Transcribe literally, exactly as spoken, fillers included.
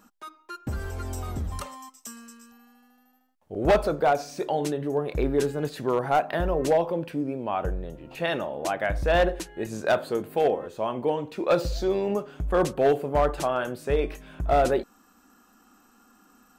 What's up guys, it's all Ninja wearing aviators and a superhero hat, and welcome to the Modern Ninja channel. Like I said, this is episode four, so I'm going to assume for both of our time's sake uh, that